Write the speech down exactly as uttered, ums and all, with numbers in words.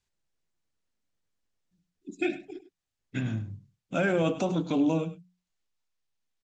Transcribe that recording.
ايوه اتفق والله.